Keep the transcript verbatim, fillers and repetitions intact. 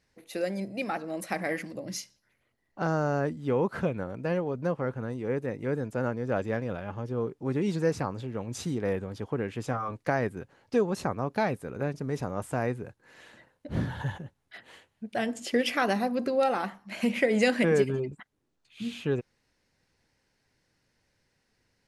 觉得你立马就能猜出来是什么东西。呃，有可能，但是我那会儿可能有一点有一点钻到牛角尖里了，然后就我就一直在想的是容器一类的东西，或者是像盖子。对，我想到盖子了，但是就没想到塞子。但其实差的还不多啦，没事儿，已经很接近。对对，是的。